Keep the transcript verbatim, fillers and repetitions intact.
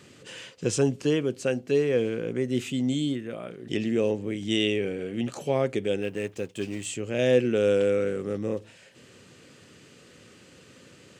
Sa sainteté, votre sainteté euh, avait défini, il lui a envoyé euh, une croix que Bernadette a tenue sur elle euh, au moment...